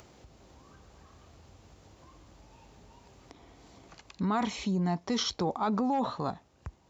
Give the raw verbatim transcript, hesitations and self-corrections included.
марфина ты что оглохла